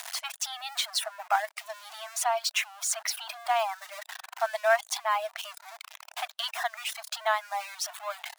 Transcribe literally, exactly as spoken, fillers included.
fifteen inches from the bark of a medium-sized tree six feet in diameter on the North Tenaya pavement, had eight hundred fifty-nine layers of wood.